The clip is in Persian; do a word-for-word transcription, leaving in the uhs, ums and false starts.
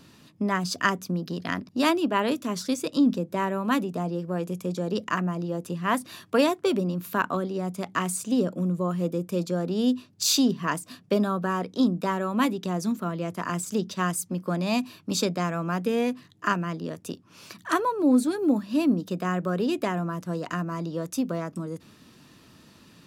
نشأت میگیرن. یعنی برای تشخیص این که درآمدی در یک واحد تجاری عملیاتی هست، باید ببینیم فعالیت اصلی اون واحد تجاری چی هست. بنابراین درآمدی که از اون فعالیت اصلی کسب میکنه میشه درآمد عملیاتی. اما موضوع مهمی که درباره درآمدهای عملیاتی باید مورد